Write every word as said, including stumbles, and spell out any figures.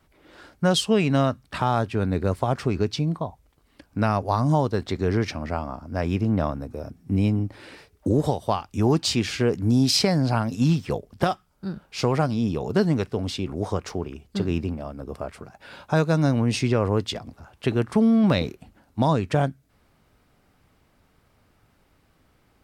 那所以呢，他就那个发出一个警告，那往后的这个日程上啊，那一定要那个您无火化，尤其是你线上已有的。嗯，手上已有的那个东西如何处理，这个一定要那个发出来。嗯、还有刚刚我们徐教授讲的这个中美贸易战。